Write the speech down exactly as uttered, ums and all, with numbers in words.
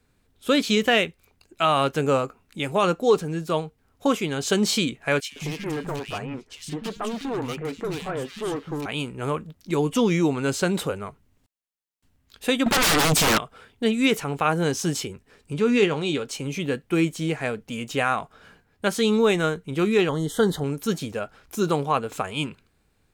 所以其实在呃整个演化的过程之中，或许呢生气还有情绪的这种反应，其实是帮助我们可以更快的做出反应，然后有助于我们的生存哦。所以就不难理解哦，那越常发生的事情，你就越容易有情绪的堆积还有叠加哦。那是因为呢，你就越容易顺从自己的自动化的反应。